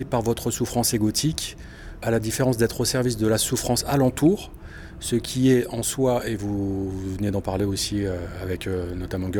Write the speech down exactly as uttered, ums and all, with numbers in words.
par votre souffrance égotique, à la différence d'être au service de la souffrance alentour, ce qui est en soi, et vous, vous venez d'en parler aussi euh, avec euh, notamment Goethe,